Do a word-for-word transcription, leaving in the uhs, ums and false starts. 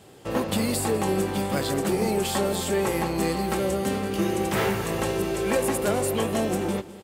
O que sei que faz jamais eu change les livres. Résistance nouveau.